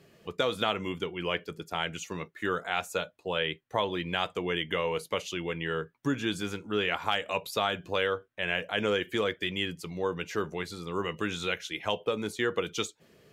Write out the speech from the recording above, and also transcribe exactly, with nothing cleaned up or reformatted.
But that was not a move that we liked at the time, just from a pure asset play. Probably not the way to go, especially when your Bridges isn't really a high upside player. And I, I know they feel like they needed some more mature voices in the room, and Bridges actually helped them this year, but it just,